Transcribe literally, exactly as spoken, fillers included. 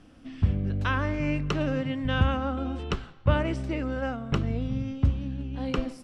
I ain't good enough, but he still love me.